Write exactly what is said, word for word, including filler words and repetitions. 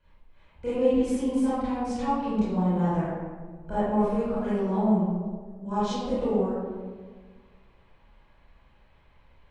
They may be seen sometimes talking to one another, but more frequently alone, watching the door,